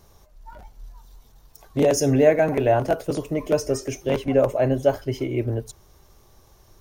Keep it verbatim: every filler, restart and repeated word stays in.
Wie er es im Lehrgang gelernt hat, versucht Niklas das Gespräch wieder auf eine sachliche Ebene zu